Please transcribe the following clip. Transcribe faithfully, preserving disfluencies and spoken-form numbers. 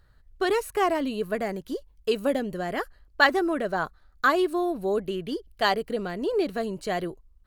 పురస్కారాలు ఇవ్వడానికి, ఇవ్వడం ద్వారా పదమూడవ ఐఒఓడిడి కార్యక్రమాన్ని నిర్వహించారు.